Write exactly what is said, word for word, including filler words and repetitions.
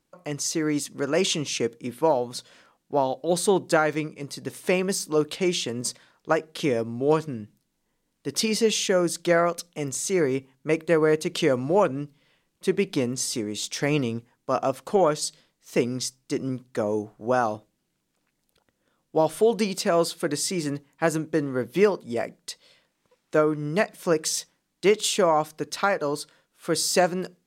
and Siri's relationship evolves, while also diving into the famous locations like Kaer Morhen. The teaser shows Geralt and Ciri make their way to Kaer Morhen to begin Ciri's training, but of course, things didn't go well. While full details for the season hasn't been revealed yet, though Netflix did show off the titles for seven